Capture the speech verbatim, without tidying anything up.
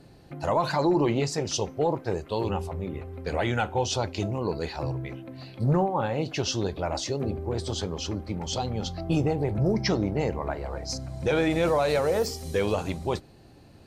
Trabaja duro y es el soporte de toda una familia. Pero hay una cosa que no lo deja dormir. No ha hecho su declaración de impuestos en los últimos años y debe mucho dinero al I R S. ¿Debe dinero al I R S? Deudas de impuestos.